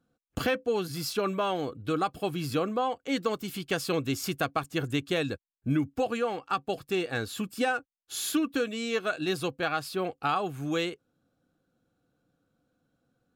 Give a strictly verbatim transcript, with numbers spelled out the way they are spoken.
prépositionnement de l'approvisionnement, identification des sites à partir desquels nous pourrions apporter un soutien, soutenir les opérations à avouer.